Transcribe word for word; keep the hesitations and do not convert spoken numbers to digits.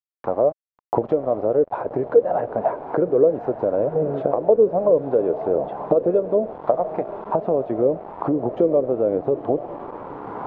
다가 국정감사를 받을 거냐 말 거냐 그런 논란이 있었잖아요. 네. 안 받아도 상관없는 자리였어요. 나 대장동 가깝게 하서 지금 그 국정감사장에서 도